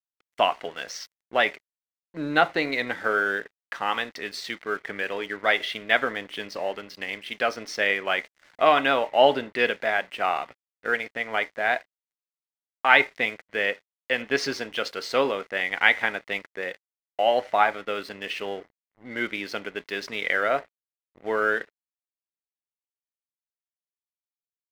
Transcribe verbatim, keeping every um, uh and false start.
thoughtfulness. Like, nothing in her comment is super committal. You're right, she never mentions Alden's name. She doesn't say, like, oh no, Alden did a bad job, or anything like that. I think that, and this isn't just a Solo thing, I kind of think that all five of those initial movies under the Disney era were